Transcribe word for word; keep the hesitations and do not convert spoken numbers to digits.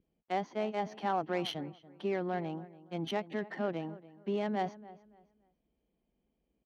S A S calibration, gear learning, injector coding, B M S.